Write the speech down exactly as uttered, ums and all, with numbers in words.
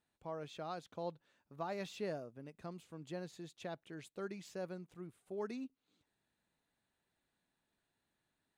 parashah is called Vayeshev, and it comes from Genesis chapters thirty-seven through forty.